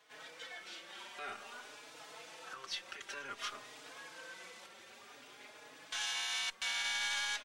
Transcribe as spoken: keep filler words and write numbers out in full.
Oh. How would you pick that up from?